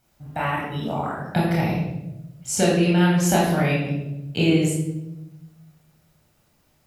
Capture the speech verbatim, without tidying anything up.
bad we are. Okay. So the amount of suffering is